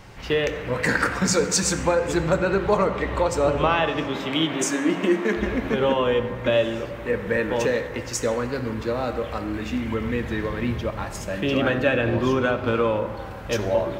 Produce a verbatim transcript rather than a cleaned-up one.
C'è... Ma che cosa? Cioè, se, se mandate buono che cosa? Il mare tipo si vede. Si vede. Però è bello. È bello, Poi. cioè, e ci stiamo mangiando un gelato alle cinque e mezza di pomeriggio a San Giovanni. Fini di mangiare ancora, però è buono.